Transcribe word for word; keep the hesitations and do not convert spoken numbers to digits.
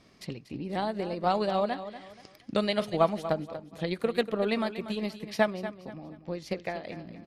selectividad de la I B A U de ahora, donde nos jugamos tanto. O sea, yo creo que el problema que tiene este examen, como puede ser en